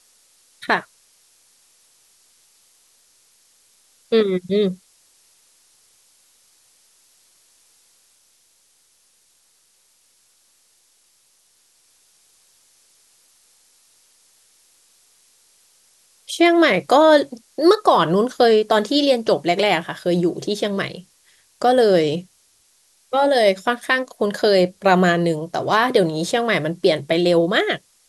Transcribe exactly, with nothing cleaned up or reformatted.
ค่ะอืมอืมเชียงใหม่ก็เมื่อก่อนนู้นเคยตอนที่เรียนจบแรกๆค่ะเคยอยู่ที่เชียงใหม่ก็เลยก็เลยค่อนข้างคุ้นเคยประมาณหนึ่งแต่ว่าเดี๋ยวนี้เชียงใหม่มันเปลี่ยนไปเร็วมาก